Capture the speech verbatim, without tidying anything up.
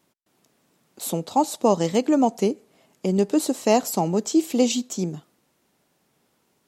Son transport est réglementé et ne peut se faire sans motif légitime.